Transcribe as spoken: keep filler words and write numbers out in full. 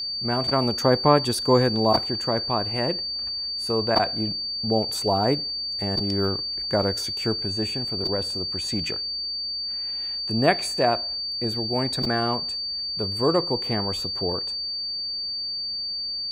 Mounted on the tripod, just go ahead and lock your tripod head so that you won't slide and you've got a secure position for the rest of the procedure. The next step is we're going to mount the vertical camera support